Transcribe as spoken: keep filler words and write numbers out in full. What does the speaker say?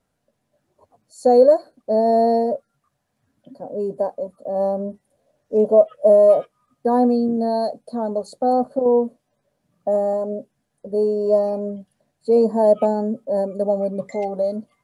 Sailor, uh, I can't read that. Um, we've got uh, Diamond uh, Caramel Sparkle, um, the um, J Herban, um, the one with Napoleon.